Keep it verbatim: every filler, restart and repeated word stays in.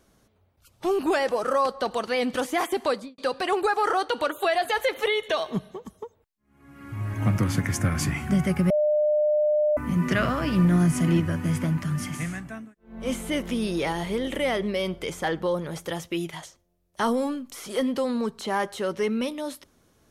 Un huevo roto por dentro se hace pollito, pero un huevo roto por fuera se hace frito. ¿Cuánto hace que está así? Desde que entró y no ha salido desde entonces. Ese día, él realmente salvó nuestras vidas. Aún siendo un muchacho de menos de